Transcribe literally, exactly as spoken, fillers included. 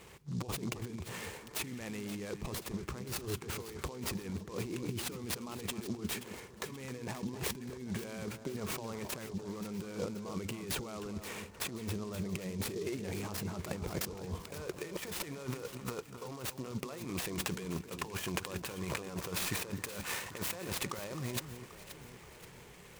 wasn't given too many uh, positive appraisals before he appointed him, but he, he saw him as a manager that would come in and help lift the mood, uh, you know, following a terrible run under under Mark McGee as well, and two wins in eleven games. It, you know, he hasn't had that impact at all. Uh, interesting though that, that almost no blame seems to have been apportioned by Tony Kleanthis, who said, uh, in fairness to Graham, he